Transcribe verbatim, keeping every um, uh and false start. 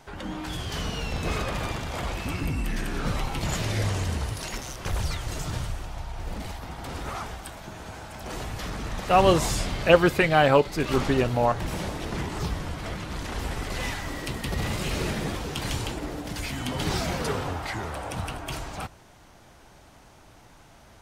That was everything I hoped it would be and more.